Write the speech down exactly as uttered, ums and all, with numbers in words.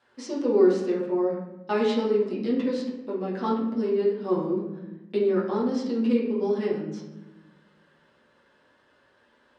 This of the worst, therefore, I shall leave the interest of my contemplated home in your honest and capable hands.